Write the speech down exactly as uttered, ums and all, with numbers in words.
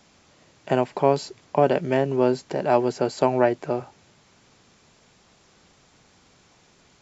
and of course all that meant was that I was a songwriter